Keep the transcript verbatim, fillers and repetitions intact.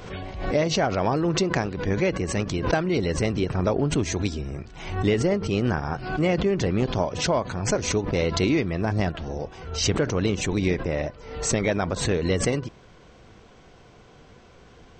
Asia Rawan Longchen Kang Pyoge Tesangi Tamli Lezendi Tanda Unzu Shugyin Lezendi Na Nedun Remin To Shaw Kansar Shugbe Jayue Menan Lanto Shibra Jolin Shugyebe Senga Number two Lezendi